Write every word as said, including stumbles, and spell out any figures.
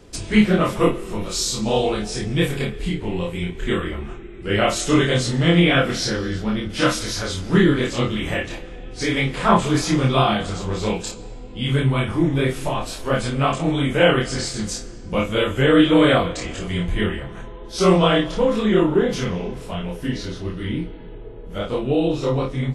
Beacon of hope for the small, insignificant people of the Imperium. They have stood against many adversaries when injustice has reared its ugly head, saving countless human lives as a result. Even when whom they fought threatened not only their existence, but their very loyalty to the Imperium. So my totally original final thesis would be that the wolves are what the